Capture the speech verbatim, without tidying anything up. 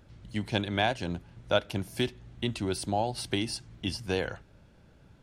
you can imagine that can fit into a small space is there.